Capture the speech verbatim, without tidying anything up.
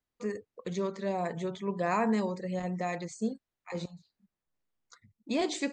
de outra, de outro lugar, né? Outra realidade assim. A gente... E a dificuldade